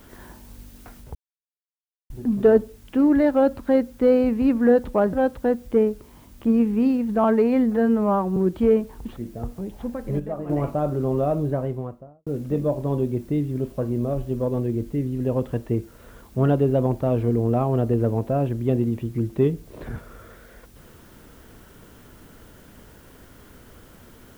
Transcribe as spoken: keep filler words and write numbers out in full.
De tous les retraités, vive le trois retraités qui vivent dans l'île de Noirmoutier. Oui, nous arrivons à table dans là, nous arrivons à table, débordant de gaieté, vive le troisième âge, débordant de gaieté, vive les retraités. On a des avantages long là, on a des avantages, bien des difficultés.